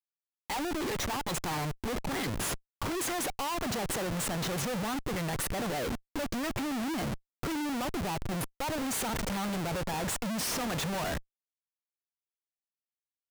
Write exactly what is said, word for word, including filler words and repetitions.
Elevate your travel style with Quince. Quince has all the jet-setting essentials you'll want for your next getaway, like European linen, premium leather wrappings, buttery soft Italian leather bags, and so much more.